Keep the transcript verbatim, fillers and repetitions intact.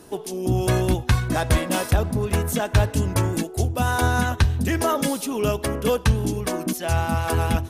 kapena takulitsa katundu kuba timamuchula kutotulutsa